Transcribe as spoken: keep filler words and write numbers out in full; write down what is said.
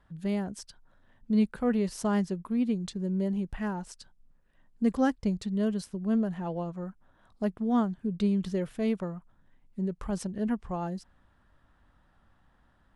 advanced, many courteous signs of greeting to the men he passed, neglecting to notice the women, however, like one who deemed their favor in the present enterprise